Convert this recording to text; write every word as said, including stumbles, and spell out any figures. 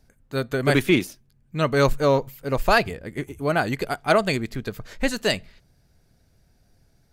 The, the, It'll be fees. No, but it'll it'll, it'll flag it. Like, it. Why not? You can, I don't think it'd be too difficult. Here's the thing.